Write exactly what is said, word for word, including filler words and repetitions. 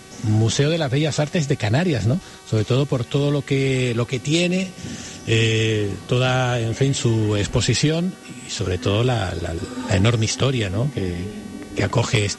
Museo de las Bellas Artes de Canarias, ¿no? Sobre todo por todo lo que lo que tiene, eh, toda, en fin, su exposición y sobre todo la, la, la enorme historia, ¿no? que, que acoge este